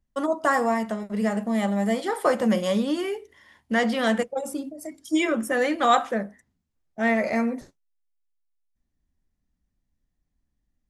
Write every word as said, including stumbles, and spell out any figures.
Vou notar, eu, ai, tava brigada com ela, mas aí já foi também. Aí não adianta, é coisa assim imperceptível, que você nem nota. É, é muito.